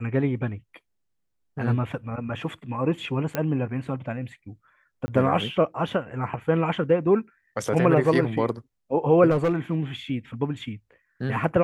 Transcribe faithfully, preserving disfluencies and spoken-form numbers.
انا جالي بانيك. انا ما امم ف... ما ما شفت ما قريتش ولا سؤال من ال أربعين سؤال بتاع الام سي كيو. ده انا يعني عشرة عشرة انا حرفيا ال عشر دقايق دول بس هم هتعمل اللي ايه هظلل فيهم فيه. برضه؟ هو هو اللي هظلل فيهم في الشيت، في البابل شيت. يعني امم حتى لو